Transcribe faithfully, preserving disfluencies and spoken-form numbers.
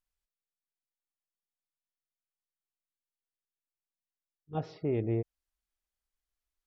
Ma sì, li-